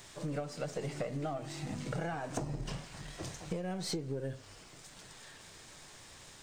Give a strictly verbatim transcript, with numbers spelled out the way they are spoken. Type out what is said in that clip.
Mirosul ăsta de fenol și brad. Eram sigură.